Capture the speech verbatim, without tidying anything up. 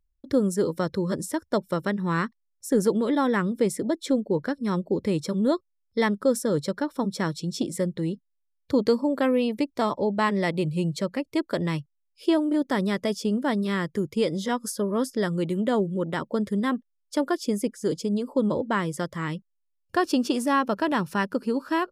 thường dựa vào thù hận sắc tộc và văn hóa, sử dụng nỗi lo lắng về sự bất trung của các nhóm cụ thể trong nước, làm cơ sở cho các phong trào chính trị dân túy. Thủ tướng Hungary Viktor Orbán là điển hình cho cách tiếp cận này, khi ông miêu tả nhà tài chính và nhà từ thiện George Soros là người đứng đầu một đạo quân thứ năm trong các chiến dịch dựa trên những khuôn mẫu bài Do Thái. Các chính trị gia và các đảng phái cực hữu khác